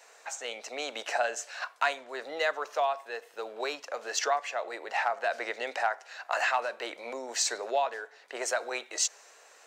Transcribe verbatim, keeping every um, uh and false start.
Fascinating to me because I would have never thought that the weight of this drop shot weight would have that big of an impact on how that bait moves through the water, because that weight is